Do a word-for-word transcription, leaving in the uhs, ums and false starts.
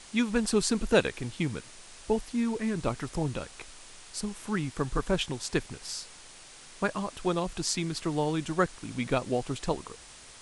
You've been so sympathetic and human, both you and Doctor Thorndyke, so free from professional stiffness. My aunt went off to see Mister Lawley directly we got Walter's telegram.